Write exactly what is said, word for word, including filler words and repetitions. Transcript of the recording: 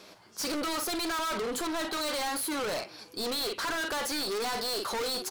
지금도 세미나와 농촌 활동에 대한 수요회 이미 팔월까지 예약이 거의